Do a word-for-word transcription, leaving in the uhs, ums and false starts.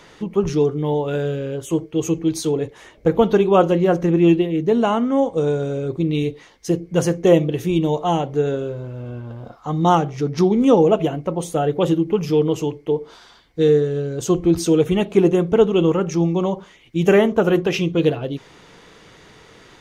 tutto il giorno eh, sotto, sotto il sole. Per quanto riguarda gli altri periodi dell'anno, eh, quindi se, da settembre fino ad, eh, a maggio, giugno, la pianta può stare quasi tutto il giorno sotto, eh, sotto il sole, fino a che le temperature non raggiungono i trenta trentacinque gradi.